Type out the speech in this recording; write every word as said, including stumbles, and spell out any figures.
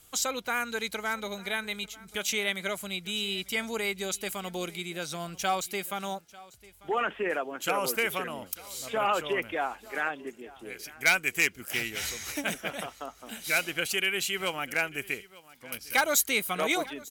Salutando e ritrovando con grande piacere ai microfoni di T M V Radio Stefano Borghi di DAZN. Ciao Stefano. Buonasera, buonasera. Ciao Stefano. Ciao Cecca, grande piacere. Eh, sì, grande te più che io. Grande piacere reciproco, ma grande te. Come Caro Stefano, io